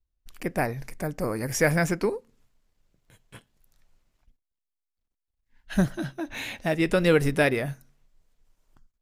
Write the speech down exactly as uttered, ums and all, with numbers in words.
¿Qué tal? ¿Qué tal todo? ¿Ya que se hace tú? La dieta universitaria.